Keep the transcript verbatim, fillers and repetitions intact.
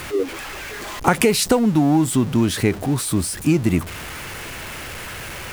A questão do uso dos recursos hídricos